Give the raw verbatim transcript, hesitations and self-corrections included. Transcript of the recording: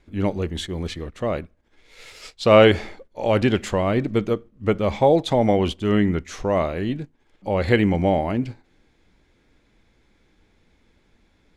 you're not leaving school unless you got a trade. So I did a trade, but the, but the whole time I was doing the trade, I had in my mind,